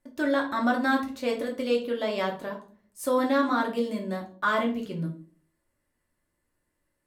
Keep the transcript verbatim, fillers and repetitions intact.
ത്തുള്ള അമർനാഥ് ക്ഷേത്രത്തിലേക്കുള്ള യാത്ര സോനാമാർഗിൽ നിന്ന് ആരംഭിക്കുന്നു.